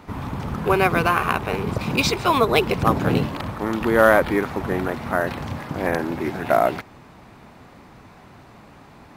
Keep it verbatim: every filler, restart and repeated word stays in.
whenever that happens. You should film the lake, it's all pretty. We are at beautiful Green Lake Park, and these are dogs.